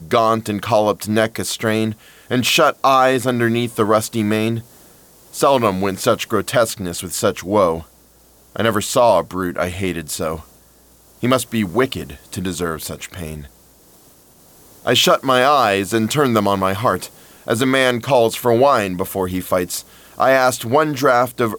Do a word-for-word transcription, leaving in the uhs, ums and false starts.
gaunt and colloped neck a-strain, and shut eyes underneath the rusty mane. Seldom went such grotesqueness with such woe. I never saw a brute I hated so. He must be wicked to deserve such pain. I shut my eyes and turned them on my heart. As a man calls for wine before he fights, I asked one draught of